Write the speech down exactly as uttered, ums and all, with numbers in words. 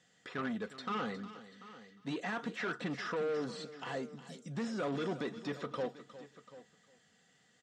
period of time. The aperture controls, I, this is a little bit difficult